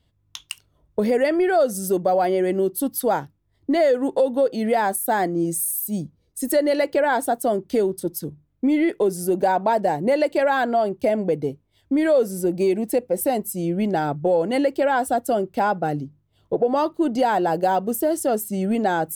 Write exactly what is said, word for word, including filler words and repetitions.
Ohere mmiri ozuzo bawanyere n'ụtụtụ a na-eru ogo iri asaa na isii site n'elekere asatọ nke ụtụtụ. Mmiri ozuzo ga-agbada n'elekere anọ nke mgbede. Mmiri ozuzo ga-erute pasentị iri na abụọ n'elekere asatọ nke abalị. Okpomọkụ dị ala ga-abụ Celsius iri na atọ